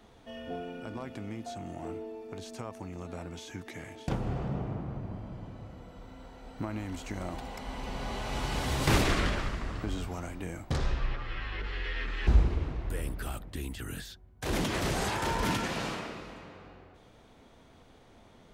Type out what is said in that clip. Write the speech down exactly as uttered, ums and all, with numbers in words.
I'd like to meet someone, but it's tough when you live out of a suitcase. My name's Joe. This is what I do. Bangkok Dangerous.